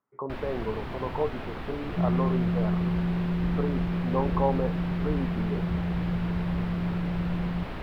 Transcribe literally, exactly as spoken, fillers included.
contengono solo codice free al loro interno, free non come free B S D.